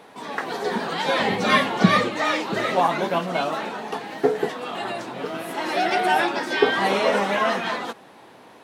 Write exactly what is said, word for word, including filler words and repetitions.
哇！唔好咁啊，大佬。係啊係啊。